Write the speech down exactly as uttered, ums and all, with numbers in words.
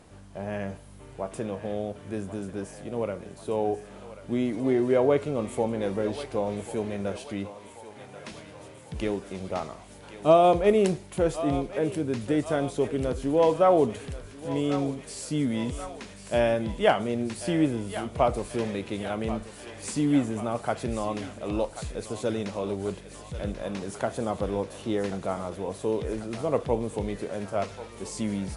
uh, what in the whole, this, this, this, you know what I mean? So we, we, we are working on forming a very strong film industry guild in Ghana. Um, any interest in entering the daytime soap industry? Well, that would mean series. And yeah, I mean, series is part of filmmaking. I mean, series is now catching on a lot, especially in Hollywood, and, and it's catching up a lot here in Ghana as well. So it's, it's not a problem for me to enter the series